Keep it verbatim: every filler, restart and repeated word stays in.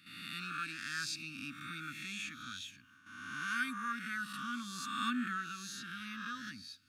anybody asking a prima facie question. Why were there tunnels under those civilian buildings?